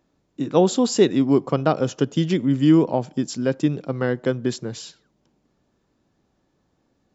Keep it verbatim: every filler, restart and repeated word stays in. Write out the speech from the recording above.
it also said it would conduct a strategic review of its Latin American business